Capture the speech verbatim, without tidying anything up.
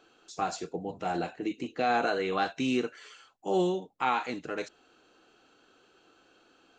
espacio como tal a criticar, a debatir o a entrar